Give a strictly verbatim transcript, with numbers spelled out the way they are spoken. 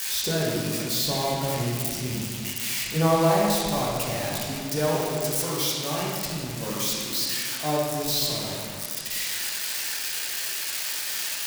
studying Psalm eighteen. In our last podcast, we dealt with the first nineteen verses of this psalm.